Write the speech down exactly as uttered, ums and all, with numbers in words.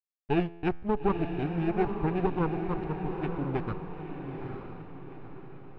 এই প্রশ্ন প্রসঙ্গে নিজেদের শ্রেণীগত অবস্থান সম্পর্কে উল্লেখ আছে।